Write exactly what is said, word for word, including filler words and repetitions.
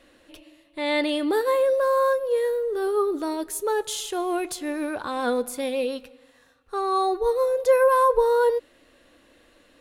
Any my long yellow locks much shorter I'll take. I'll wander, I'll wander.